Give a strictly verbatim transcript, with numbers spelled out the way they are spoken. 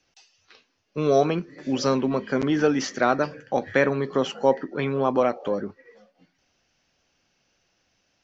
Um homem, usando uma camisa listrada, opera um microscópio em um laboratório.